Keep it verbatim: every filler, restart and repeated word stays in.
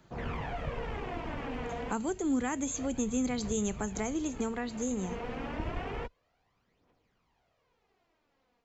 А вот и Мурада сегодня день рождения. Поздравили с днем рождения.